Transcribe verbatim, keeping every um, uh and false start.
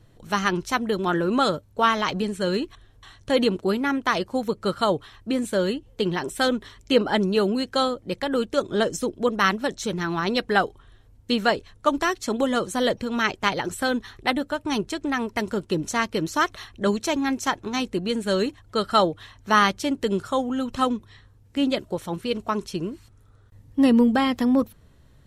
và hàng trăm đường mòn lối mở qua lại biên giới. Thời điểm cuối năm tại khu vực cửa khẩu, biên giới, tỉnh Lạng Sơn tiềm ẩn nhiều nguy cơ để các đối tượng lợi dụng buôn bán vận chuyển hàng hóa nhập lậu. Vì vậy, công tác chống buôn lậu gian lận thương mại tại Lạng Sơn đã được các ngành chức năng tăng cường kiểm tra, kiểm soát, đấu tranh ngăn chặn ngay từ biên giới, cửa khẩu và trên từng khâu lưu thông. Ghi nhận của phóng viên Quang Chính. Ngày ba tháng một,